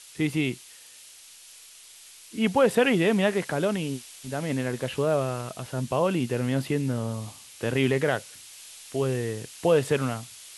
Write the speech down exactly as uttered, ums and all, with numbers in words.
Sí, sí. Y puede servir, ¿eh? Mirá que Scaloni también era el que ayudaba a Sampaoli y terminó siendo terrible crack. Puede, puede ser una,